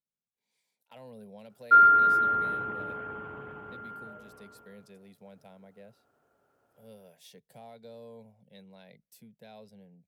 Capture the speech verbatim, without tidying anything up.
I don't really want to play in a snow game, but it'd be cool just to experience it at least one time, I guess. Uh, Chicago in like two thousand